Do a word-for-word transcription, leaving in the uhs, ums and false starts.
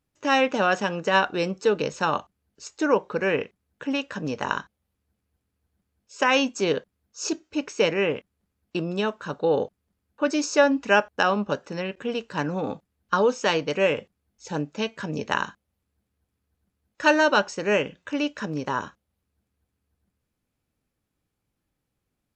스타일 대화 상자 왼쪽에서 스트로크를 클릭합니다. 사이즈 십 픽셀을 입력하고 포지션 드랍다운 버튼을 클릭한 후 아웃사이드를 선택합니다. 컬러 박스를 클릭합니다.